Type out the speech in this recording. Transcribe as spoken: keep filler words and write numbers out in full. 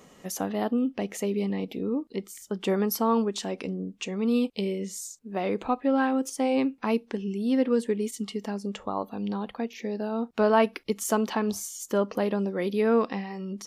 Besser werden by Xavier Naidoo. It's a German song which like in Germany is very popular, I would say. I believe it was released in two thousand twelve. I'm not quite sure though. But like it's sometimes still played on the radio and